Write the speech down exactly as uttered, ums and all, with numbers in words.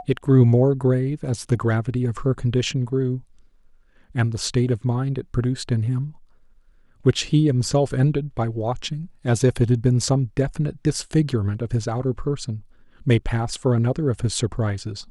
It grew more grave as the gravity of her condition grew, and the state of mind it produced in him, which he himself ended by watching, as if it had been some definite disfigurement of his outer person, may pass for another of his surprises.